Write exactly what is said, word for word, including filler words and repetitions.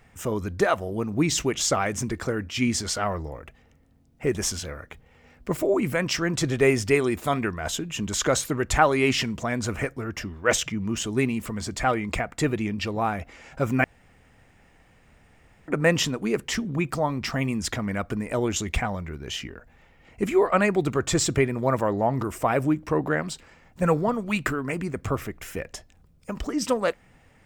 foe the devil when we switch sides and declare Jesus our Lord. Hey, this is Eric. Before we venture into today's Daily Thunder message and discuss the retaliation plans of Hitler to rescue Mussolini from his Italian captivity in July of nineteen to mention that we have two week-long trainings coming up in the Ellerslie calendar this year. If you are unable to participate in one of our longer five-week programs, then a one-weeker may be the perfect fit. And please don't let